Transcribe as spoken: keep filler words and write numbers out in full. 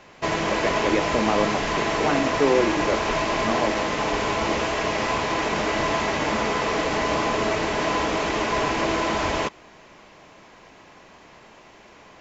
O sea, que había tomado no sé cuánto y no, o sea,